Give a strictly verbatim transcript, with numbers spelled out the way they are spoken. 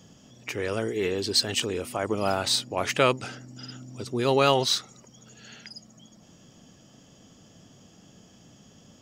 The trailer is essentially a fiberglass wash tub with wheel wells.